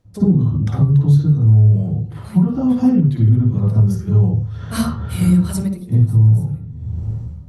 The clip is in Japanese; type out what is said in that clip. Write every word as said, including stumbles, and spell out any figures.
そうが担当してたのを、フォルダーファイルっていうグループがあったんですけど、あ、へえ、初めて聞きました。えっと